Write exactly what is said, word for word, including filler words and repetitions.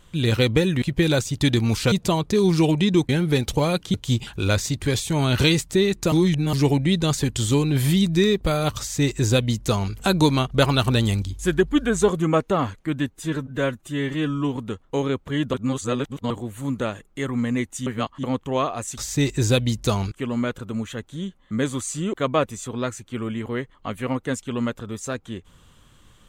Les rebelles occupaient la cité de Moucha qui tentaient aujourd'hui de M vingt-trois qui, qui la situation est restée aujourd'hui dans cette zone vidée par ses habitants. À Goma, Bernard Nanyangui. C'est depuis deux heures du matin que des tirs d'artillerie lourde ont repris dans nos allées dans Ruvunda et Rumeneti, environ trois à six ses habitants. Kilomètres de Mouchaki, mais aussi Kabati sur l'axe Kilolirwe, environ quinze kilomètres de Saké.